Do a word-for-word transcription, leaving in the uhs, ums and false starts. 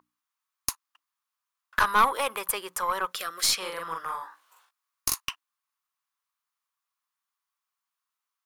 Kamau endete gitowero kia mucere muno.